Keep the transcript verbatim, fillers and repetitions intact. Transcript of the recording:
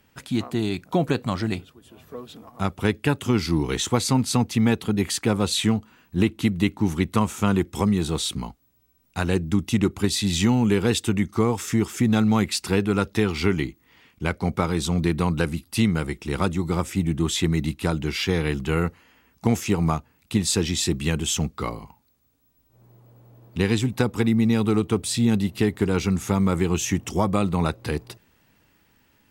qui était complètement gelé. Après quatre jours et soixante centimètres d'excavation, l'équipe découvrit enfin les premiers ossements. À l'aide d'outils de précision, les restes du corps furent finalement extraits de la terre gelée. La comparaison des dents de la victime avec les radiographies du dossier médical de Cher Elder confirma qu'il s'agissait bien de son corps. Les résultats préliminaires de l'autopsie indiquaient que la jeune femme avait reçu trois balles dans la tête